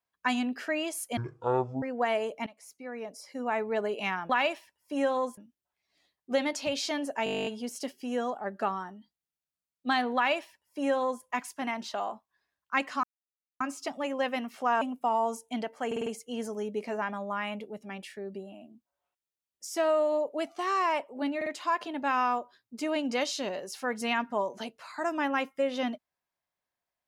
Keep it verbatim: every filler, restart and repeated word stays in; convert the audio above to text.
I increase in every way and experience who I really am. Life feels, limitations I used to feel are gone. My life feels exponential. I constantly live in flow, falls into place easily because I'm aligned with my true being. So with that, when you're talking about doing dishes, for example, like part of my life vision